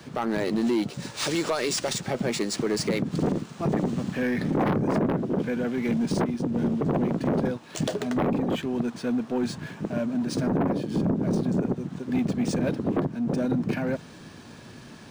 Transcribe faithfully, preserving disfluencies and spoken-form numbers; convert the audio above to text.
banger in the league. Have you got any special preparations for this game? I think we're prepared. We've prepared every game this season um, with great detail and making sure that um, the boys um, understand the messages, messages that, that, that need to be said and done and carry out.